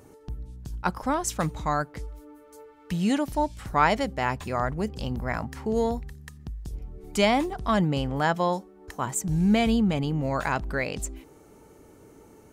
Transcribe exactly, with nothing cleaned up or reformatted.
Across from park, beautiful private backyard with in-ground pool, den on main level, plus many, many more upgrades.